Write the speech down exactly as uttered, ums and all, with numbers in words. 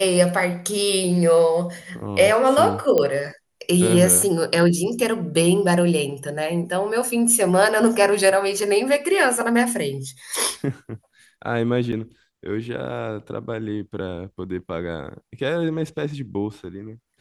Areia, parquinho, é Nossa, uma sim. loucura. E Aham. assim, é o dia inteiro bem barulhento, né, então o meu fim de semana eu não quero geralmente nem ver criança na minha frente. Ah, imagino. Eu já trabalhei para poder pagar, que é uma espécie de bolsa ali, né?